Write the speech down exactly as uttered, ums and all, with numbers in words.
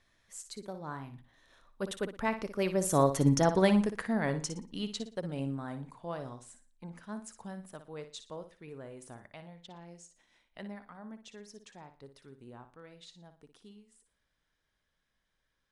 to the line, which would practically result in doubling the current in each of the mainline coils, in consequence of which both relays are energized and their armatures attracted through the operation of the keys